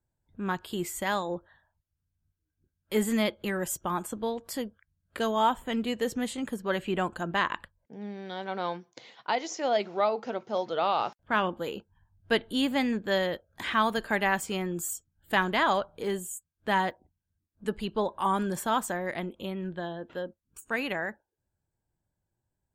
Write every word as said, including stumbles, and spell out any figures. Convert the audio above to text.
Maquis cell, isn't it irresponsible to go off and do this mission? Because what if you don't come back? Mm, I don't know. I just feel like Ro could have pulled it off. Probably. But even the how the Cardassians found out is that the people on the saucer and in the, the freighter